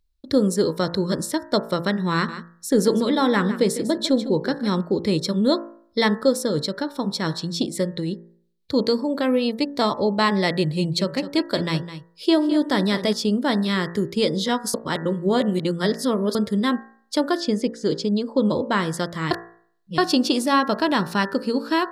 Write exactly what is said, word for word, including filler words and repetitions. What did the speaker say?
thường dựa vào thù hận sắc tộc và văn hóa, sử dụng nỗi lo lắng về sự bất trung của các nhóm cụ thể trong nước làm cơ sở cho các phong trào chính trị dân túy. Thủ tướng Hungary Viktor Orbán là điển hình cho cách tiếp cận này, khi ông miêu tả nhà tài chính và nhà từ thiện George Soros, người đứng Ấn Soros thứ năm, trong các chiến dịch dựa trên những khuôn mẫu bài Do Thái. Các chính trị gia và các đảng phái cực hữu khác